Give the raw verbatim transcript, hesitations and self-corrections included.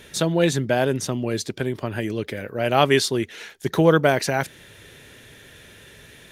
Some ways and bad in some ways, depending upon how you look at it, right? Obviously, the quarterbacks after